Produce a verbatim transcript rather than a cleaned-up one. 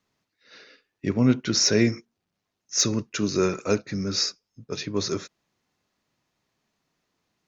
He wanted to say so to the alchemist, but he was afraid.